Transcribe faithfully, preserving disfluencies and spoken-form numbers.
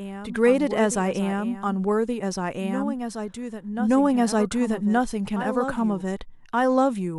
degraded as I am, unworthy as I am, knowing as I do that nothing, knowing as I do that nothing can ever come of it, I love you.